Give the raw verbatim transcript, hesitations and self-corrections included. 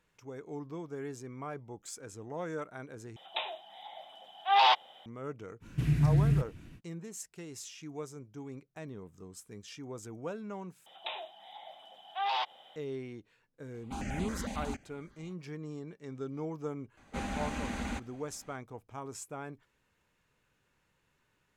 Where, although there is in my books as a lawyer and as a murder, however, in this case, she wasn't doing any of those things. She was a well-known f- a, a news item in Jenin, in the northern part of the West Bank of Palestine.